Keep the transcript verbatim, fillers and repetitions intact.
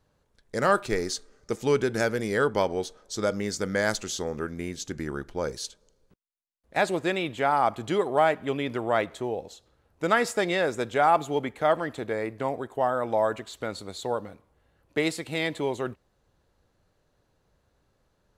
In our case, the fluid didn't have any air bubbles, so that means the master cylinder needs to be replaced. As with any job, to do it right, you'll need the right tools. The nice thing is that jobs we'll be covering today don't require a large, expensive assortment. Basic hand tools are